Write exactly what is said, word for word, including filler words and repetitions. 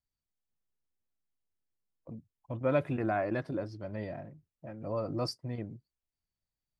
خد بالك للعائلات الأسبانية يعني يعني اللي هو لاست نيم.